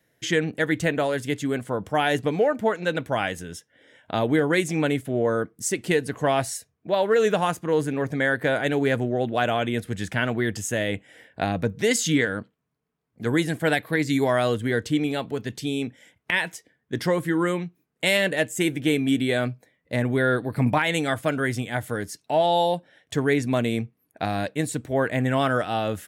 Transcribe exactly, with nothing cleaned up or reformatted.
Every ten dollars gets you in for a prize, but more important than the prizes, uh, we are raising money for sick kids across, well, really the hospitals in North America. I know we have a worldwide audience, which is kind of weird to say, uh, but this year, the reason for that crazy U R L is we are teaming up with the team at the Trophy Room and at Save the Game Media, and we're we're combining our fundraising efforts all to raise money uh, in support and in honor of